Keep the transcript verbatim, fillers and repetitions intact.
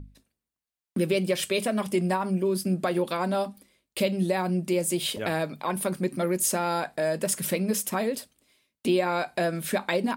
wir werden ja später noch den namenlosen Bajoraner kennenlernen, der sich ja. ähm, anfangs mit Maritza äh, das Gefängnis teilt, der ähm, für eine